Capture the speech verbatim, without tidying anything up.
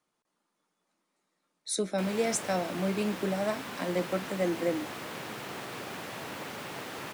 Su familia estaba muy vinculada al deporte del remo.